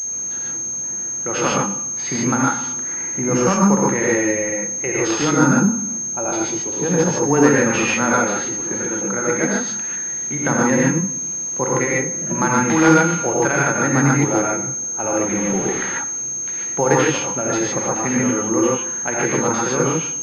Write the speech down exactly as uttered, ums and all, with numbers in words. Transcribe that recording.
Lo son, sin más. Y lo son porque erosionan a las instituciones o pueden erosionar a las instituciones democráticas y también porque manipulan o tratan de manipular a la opinión pública. Por eso, la desinformación y los bulos hay que tomárselos